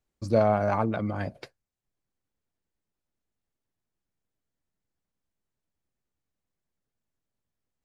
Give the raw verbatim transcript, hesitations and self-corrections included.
ده علق معاك.